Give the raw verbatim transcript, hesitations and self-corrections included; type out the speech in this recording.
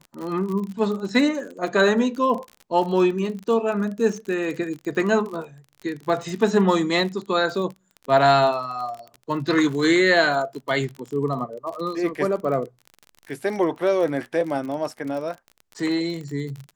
Mm, pues sí, académico o movimiento realmente este que, que tengas, que participes en movimientos, todo eso, para contribuir a tu país, pues de alguna manera, ¿no? Sí, se me fue la palabra. Que esté involucrado en el tema, ¿no? Más que nada. Sí, sí.